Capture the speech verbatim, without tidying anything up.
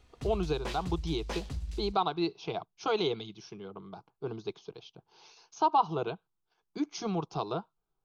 on üzerinden bu diyeti bir bana bir şey yap. Şöyle yemeyi düşünüyorum ben önümüzdeki süreçte. Sabahları üç yumurtalı